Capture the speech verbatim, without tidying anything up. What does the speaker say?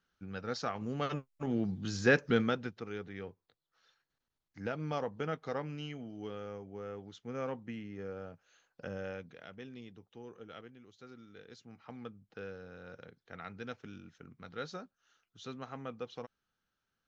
المدرسة عموما وبالذات من مادة الرياضيات. لما ربنا كرمني و... و... واسمه ده يا ربي، آه، آه، قابلني دكتور، قابلني الأستاذ اللي اسمه محمد، آه، كان عندنا في ال- في المدرسة. الأستاذ محمد ده بصراحة